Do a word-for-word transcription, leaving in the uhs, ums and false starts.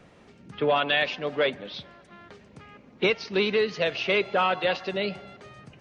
to our national greatness. Its leaders have shaped our destiny